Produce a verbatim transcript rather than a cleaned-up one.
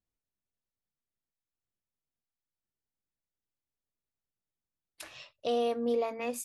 Eh, milanesa